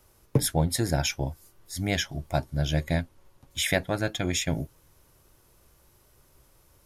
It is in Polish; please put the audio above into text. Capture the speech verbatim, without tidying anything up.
Słońce zaszło, zmierzch upadł na rzekę i światła zaczęły się ukazać.